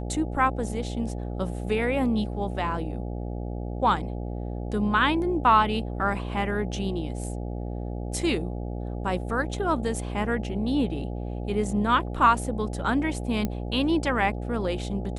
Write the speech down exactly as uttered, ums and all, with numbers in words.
two propositions of very unequal value. one. The mind and body are heterogeneous. two. By virtue of this heterogeneity, it is not possible to understand any direct relation between